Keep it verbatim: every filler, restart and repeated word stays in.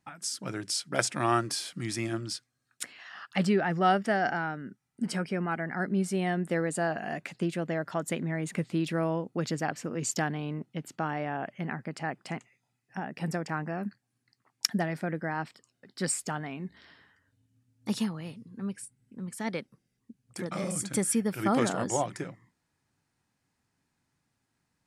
whether it's restaurant, museums? I do. I love the um, the Tokyo Modern Art Museum. There was a, a cathedral there called Saint Mary's Cathedral, which is absolutely stunning. It's by uh, an architect, uh, Kenzo Tanga, that I photographed. Just stunning. I can't wait. I'm ex- I'm excited for this, oh, to, to see the photos. It'll be posted on our blog, too.